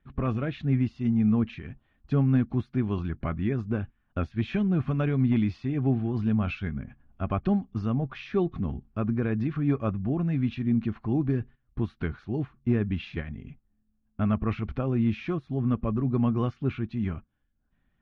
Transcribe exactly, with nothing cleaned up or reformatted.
В прозрачной весенней ночи темные кусты возле подъезда, освещенную фонарем Елисееву возле машины, а потом замок щелкнул, отгородив ее от бурной вечеринки в клубе, пустых слов и обещаний. Она прошептала еще, словно подруга могла слышать ее.